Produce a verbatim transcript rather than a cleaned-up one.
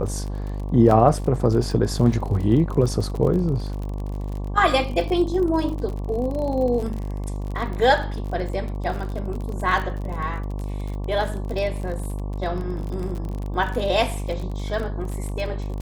I As para fazer seleção de currículo, essas coisas? Olha, depende muito. O, a Gup, por exemplo, que é uma que é muito usada pra, pelas empresas, que é um, um, um A T S, que a gente chama, com um sistema de